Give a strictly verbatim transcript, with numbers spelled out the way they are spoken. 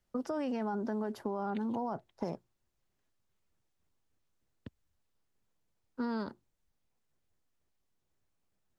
자극적이게 만든 걸 좋아하는 것 같아. 응,